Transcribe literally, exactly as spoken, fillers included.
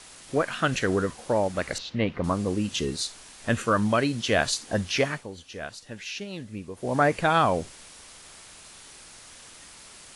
What hunter would have crawled like a snake among the leeches, and for a muddy jest, a jackal's jest, have shamed me before my cow?